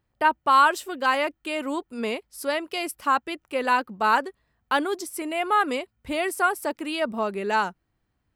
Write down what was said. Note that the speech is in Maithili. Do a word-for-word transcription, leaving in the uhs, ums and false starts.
टा पार्श्व गायक के रूपमे स्वयंकेँ स्थापित कयलाक बाद अनुज सिनेमामे फेरसँ सक्रिय भऽ गेलाह।